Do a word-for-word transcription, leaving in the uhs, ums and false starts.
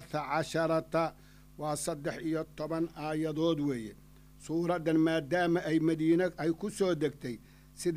عشرة وصدح إيا طبعا آيادود ويه سورة ما دام أي مدينة أي كسو دكتي